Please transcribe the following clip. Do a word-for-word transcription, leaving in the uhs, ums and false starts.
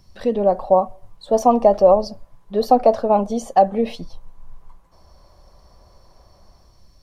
Pré de la Croix, soixante-quatorze, deux cent quatre-vingt-dix à Bluffy